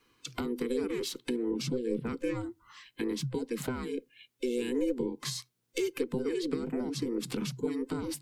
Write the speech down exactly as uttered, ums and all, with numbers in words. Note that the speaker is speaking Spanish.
anteriores en Usue Ratia, en Spotify y en iVoox, y que podéis vernos en nuestras cuentas